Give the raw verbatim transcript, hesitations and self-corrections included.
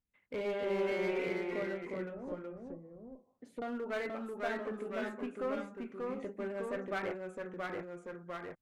Eh, Coloseo, Coloseo. Son lugares, son lugares turísticos, y te puedes hacer varios, hacer varios, hacer varios.